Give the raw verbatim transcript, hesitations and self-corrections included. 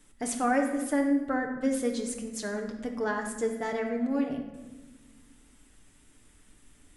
As far as the sunburnt visage is concerned, the glass does that every morning.